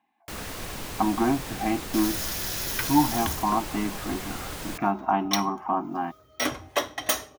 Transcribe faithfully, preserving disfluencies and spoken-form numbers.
I'm going to hate those who have found their treasure, because I never found mine.